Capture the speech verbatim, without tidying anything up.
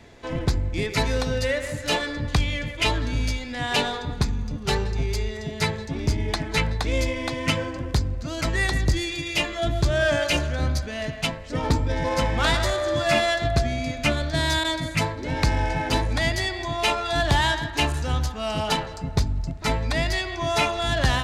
If you listen carefully now, you will hear, hear, hear. Could this be the first trumpet? Trumpet. Might as well be the last. Last. Many more will have to suffer. Many more will have